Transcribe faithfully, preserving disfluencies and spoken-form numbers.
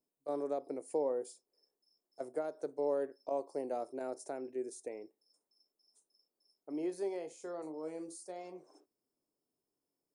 bundled up into fours. I've got the board all cleaned off. Now it's time to do the stain. I'm using a Sherwin-Williams stain.